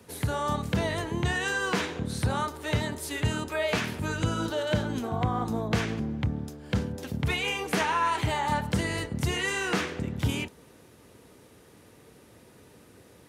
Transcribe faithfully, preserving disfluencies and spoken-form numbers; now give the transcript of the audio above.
Something new, something to break through the normal. The things I have to do to keep